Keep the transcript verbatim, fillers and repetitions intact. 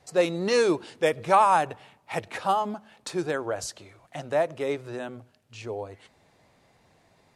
They knew that God had come to their rescue, and that gave them joy.